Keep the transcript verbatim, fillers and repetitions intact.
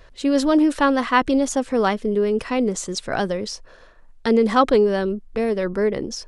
She was one who found the happiness of her life in doing kindnesses for others, and in helping them bear their burdens.